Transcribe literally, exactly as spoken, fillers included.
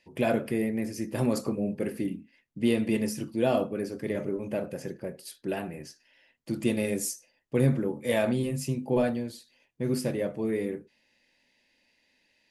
Claro que necesitamos como un perfil bien, bien estructurado, por eso quería preguntarte acerca de tus planes. Tú tienes, por ejemplo, eh, a mí en cinco años me gustaría poder